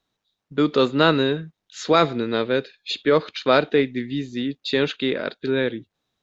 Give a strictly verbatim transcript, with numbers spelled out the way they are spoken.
"Był to znany, sławny nawet, śpioch czwartej dywizji ciężkiej artylerii."